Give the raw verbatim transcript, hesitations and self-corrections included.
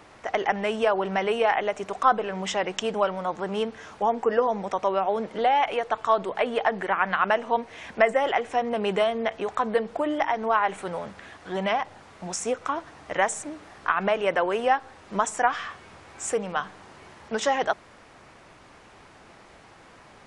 الأمنية والمالية التي تقابل المشاركين والمنظمين وهم كلهم متطوعون لا يتقاضوا أي أجر عن عملهم. ما زال الفن ميدان يقدم كل أنواع الفنون: غناء، موسيقى، رسم، أعمال يدوية، مسرح، سينما. نشاهد